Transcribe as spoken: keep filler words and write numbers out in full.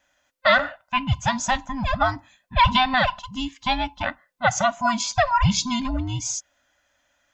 في tamsalt niḍen agama k-d-yefkan akka asɣafu anect-a ur yecni Lewnis.